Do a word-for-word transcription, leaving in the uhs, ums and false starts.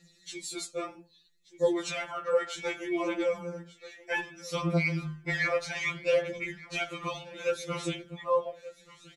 system, or whichever direction that you want to go. And sometimes we gotta change that can be difficult, especially